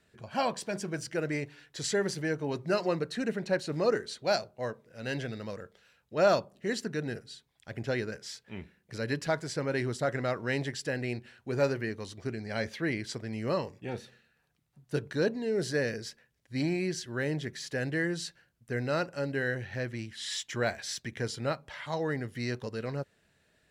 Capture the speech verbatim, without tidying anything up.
How expensive it's going to be to service a vehicle with not one but two different types of motors. Well, or an engine and a motor. Well, here's the good news. I can tell you this, because mm. I did talk to somebody who was talking about range extending with other vehicles, including the i three, something you own. Yes. The good news is these range extenders, they're not under heavy stress because they're not powering a vehicle. They don't have